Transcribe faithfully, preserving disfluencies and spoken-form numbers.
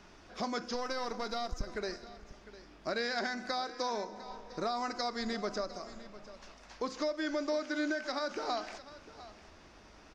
हम चौड़े और बाजार सकड़े। अरे अहंकार तो रावण का भी नहीं बचा था, उसको भी मंदोदरी ने कहा था